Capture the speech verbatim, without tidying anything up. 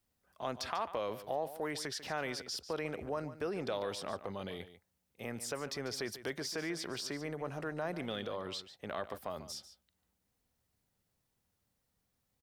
on top of all forty-six counties splitting one billion dollars in ARPA money, and seventeen of the state's biggest cities receiving one hundred ninety million dollars in ARPA funds.